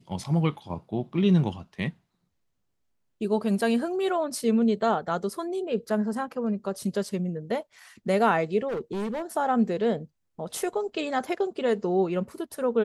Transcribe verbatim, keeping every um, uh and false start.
어, 사 먹을 것 같고 끌리는 것 같아. 이거 굉장히 흥미로운 질문이다. 나도 손님의 입장에서 생각해보니까 진짜 재밌는데, 내가 알기로 일본 사람들은 어, 출근길이나 퇴근길에도 이런 푸드트럭을